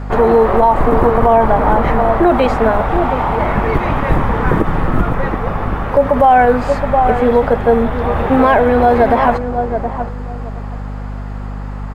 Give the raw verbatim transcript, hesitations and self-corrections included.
Kookaburradan aşağı. Notice now. Kookaburras, if you look at them, you might realize that they have